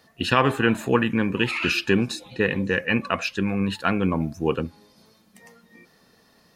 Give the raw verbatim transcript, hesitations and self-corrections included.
Ich habe für den vorliegenden Bericht gestimmt, der in der Endabstimmung nicht angenommen wurde.